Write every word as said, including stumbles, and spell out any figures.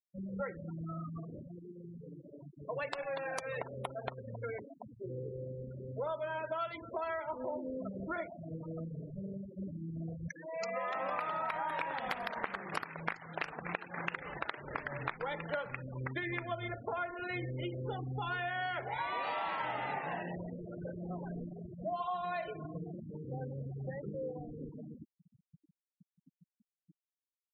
Three. Oh, wait, wait, wait, wait, wait. Robert, Ollie, fire up on three. Wexham, do you want me to finally eat some fire? Why?